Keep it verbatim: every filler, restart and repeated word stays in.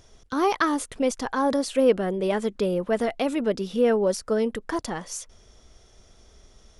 I asked Mister Aldous Raeburn the other day whether everybody here was going to cut us.